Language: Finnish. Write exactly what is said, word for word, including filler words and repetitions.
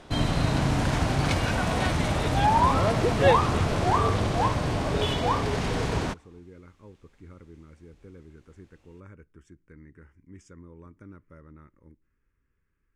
Oli vielä autotkin harvinaisia, televisiota siitä kun on lähdetty sitten, niin missä me ollaan tänä päivänä, on